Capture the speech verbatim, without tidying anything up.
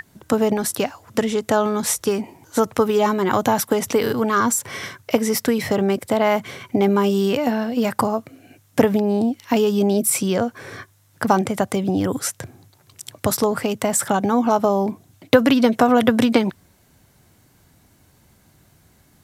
odpovědnosti a udržitelnosti zodpovídáme na otázku, jestli u nás existují firmy, které nemají jako první a jediný cíl kvantitativní růst. Poslouchejte s chladnou hlavou. Dobrý den, Pavle, dobrý den.